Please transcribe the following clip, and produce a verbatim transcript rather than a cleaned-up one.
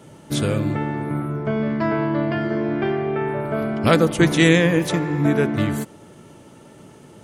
来到最接近你的地方。